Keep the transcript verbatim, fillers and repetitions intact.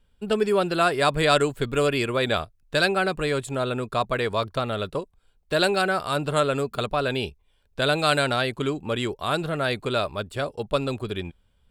పంతొమ్మిది వందల యాభై ఆరు ఫిబ్రవరి ఇరవైన తెలంగాణ ప్రయోజనాలను కాపాడే వాగ్దానాలతో తెలంగాణ, ఆంధ్రాలను కలపాలని తెలంగాణ నాయకులు మరియు ఆంధ్ర నాయకుల మధ్య ఒప్పందం కుదిరింది.